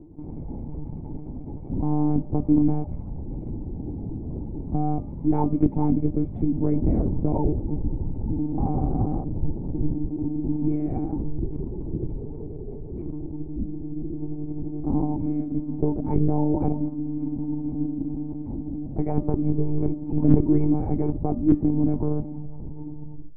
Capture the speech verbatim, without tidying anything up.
on, touching the map. Uh, now's a good time because there's two right there, so, uh, yeah. Oh man, still, I know, I don't, I gotta stop using even, even the green light, I gotta stop using whenever